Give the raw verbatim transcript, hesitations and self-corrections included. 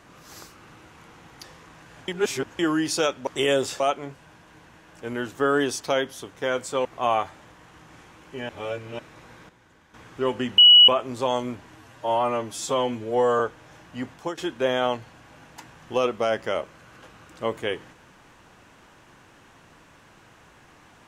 Your reset is button, and there's various types of C A D cell. Uh, and uh, there'll be buttons on on them. Some where you push it down, let it back up. Okay.